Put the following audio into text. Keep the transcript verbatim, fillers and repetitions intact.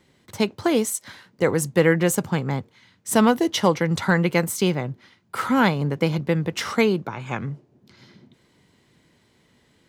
take place, there was bitter disappointment. Some of the children turned against Stephen, crying that they had been betrayed by him.